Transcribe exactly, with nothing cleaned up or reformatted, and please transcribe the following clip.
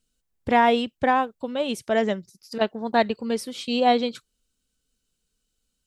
pra ir pra comer isso. Por exemplo, se tu tiver com vontade de comer sushi, aí a gente